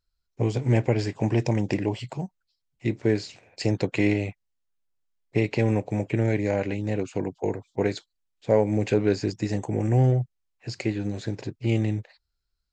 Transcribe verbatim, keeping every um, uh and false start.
O sea, me parece completamente ilógico y pues siento que, que, que uno como que no debería darle dinero solo por, por eso. O sea, muchas veces dicen como no, es que ellos no se entretienen,